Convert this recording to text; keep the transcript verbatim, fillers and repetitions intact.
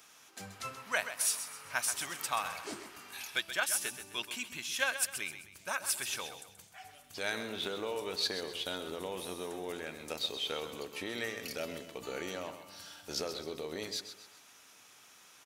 Rex has to retire, but Justin will keep his shirts clean, that's for sure. Sem zelo vesel, sem zelo zadovoljen, da so se odločili, da mi podarijo za zgodovinsko